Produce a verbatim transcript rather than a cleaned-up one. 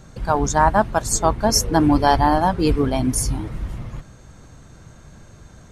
Causada per soques de moderada virulència.